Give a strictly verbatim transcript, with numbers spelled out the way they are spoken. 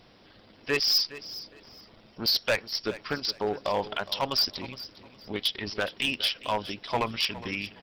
This respects the principle of atomicity, which is that each of the columns should be